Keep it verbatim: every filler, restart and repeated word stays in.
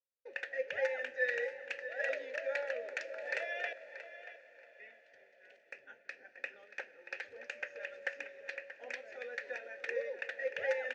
Hey, K M J, there you go. Acknowledgement of twenty seventeen. Omotola Dalade, A K M